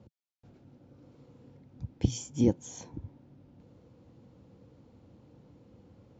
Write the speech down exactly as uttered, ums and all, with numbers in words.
пиздец